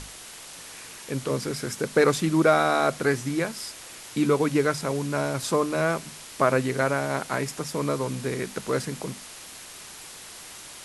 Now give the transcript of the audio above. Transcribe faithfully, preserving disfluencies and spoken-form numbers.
Entonces, este, pero sí dura tres días y luego llegas a una zona para llegar a, a esta zona donde te puedes encontrar